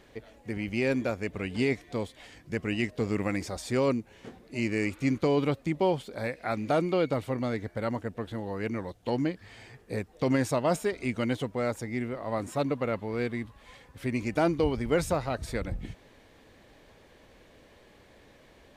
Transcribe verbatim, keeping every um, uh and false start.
de viviendas, de proyectos, de proyectos de urbanización y de distintos otros tipos, eh, andando de tal forma de que esperamos que el próximo gobierno los tome, eh, tome esa base y con eso pueda seguir avanzando para poder ir finiquitando diversas acciones.